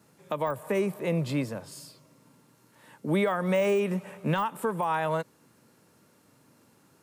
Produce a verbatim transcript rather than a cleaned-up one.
of our faith in Jesus. We are made not for violence,